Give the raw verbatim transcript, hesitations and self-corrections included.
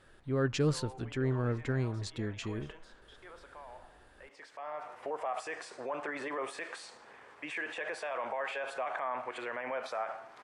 You are Joseph, the dreamer of dreams, dear Jude. Just give us a call, eight six five, four five six, one three zero six. Be sure to check us out on bar chefs dot com, which is our main website.